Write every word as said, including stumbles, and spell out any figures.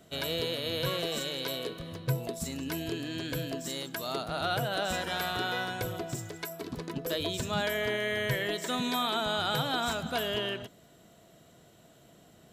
कई मर्दमा कल्ब